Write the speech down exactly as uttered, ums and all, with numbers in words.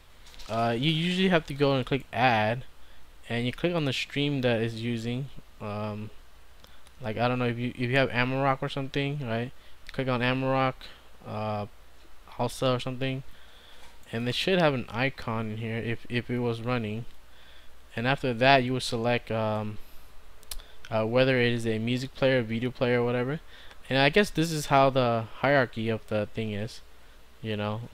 uh, you usually have to go and click add, and you click on the stream that is using. Um, like I don't know if you if you have Amarok or something, right? Click on Amarok, uh, Alsa or something, and they should have an icon in here if if it was running. And after that, you would select um, uh, whether it is a music player, video player, or whatever. And I guess this is how the hierarchy of the thing is, you know.